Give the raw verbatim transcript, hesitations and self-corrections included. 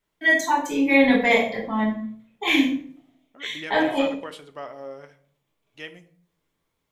I'm gonna talk to you here in a bit, Devon. All right. Do you have any further Okay. questions about uh gaming?